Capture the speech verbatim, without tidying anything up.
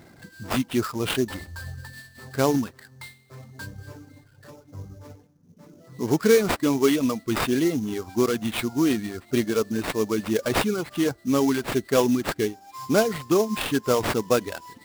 диких лошадей. Калмык. В украинском военном поселении в городе Чугуеве в пригородной слободе Осиновке на улице Калмыцкой наш дом считался богатым.